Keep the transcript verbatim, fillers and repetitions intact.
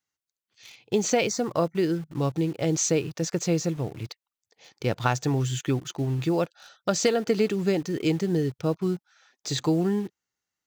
En sag som oplevet mobning er en sag, der skal tages alvorligt. Det har Præstemose Skolen gjort, og selvom det lidt uventet endte med et påbud til skolen,